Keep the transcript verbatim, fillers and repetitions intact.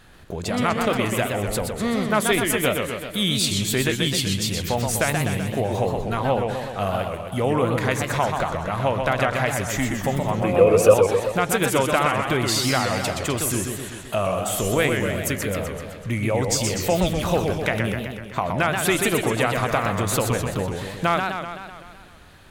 国家，那特别是在欧洲，嗯、那所以这个疫情随着疫情解封三年过后，然后呃邮轮开始靠港，然后大家开始去疯狂旅游的时候，那这个时候当然对希腊来讲就是呃所谓的这个旅游解封以后的概念。好，那所以这个国家它当然就受惠很多。那